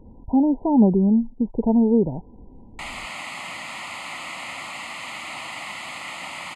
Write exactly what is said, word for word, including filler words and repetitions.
Tony Shelmerdine used to come and read us.